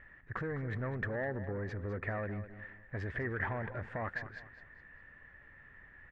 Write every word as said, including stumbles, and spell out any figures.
The clearing was known to all the boys of the locality as a favorite haunt of foxes.